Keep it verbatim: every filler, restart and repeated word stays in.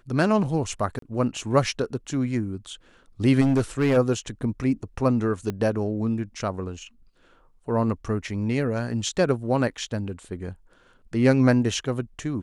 The men on horseback at once rushed at the two youths, leaving the three others to complete the plunder of the dead or wounded travellers. For on approaching nearer, instead of one extended figure, the young men discovered two,